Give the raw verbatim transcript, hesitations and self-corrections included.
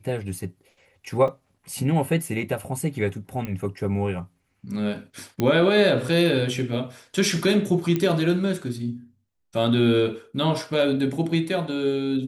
héritage de cette. Tu vois? Sinon, en fait, c'est l'État français qui va tout te prendre une fois que tu vas mourir. Ouais. Ouais, ouais, après, euh, je sais pas. Tu vois, je suis quand même propriétaire d'Elon Musk aussi. Enfin, de. Non, je suis pas de propriétaire de